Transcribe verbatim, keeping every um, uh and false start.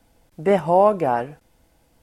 behagar